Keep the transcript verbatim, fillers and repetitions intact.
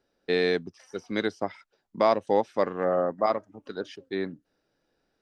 آآ بتستثمري صح، باعرف أوفّر باعرف أحُط القرش فين.